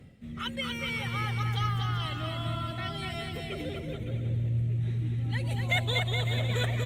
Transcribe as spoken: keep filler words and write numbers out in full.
Ande! Ah, makan! Lagi!